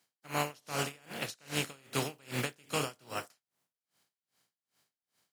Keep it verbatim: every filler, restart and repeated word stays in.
hamabostaldian eskainiko ditugu behin betiko datuak.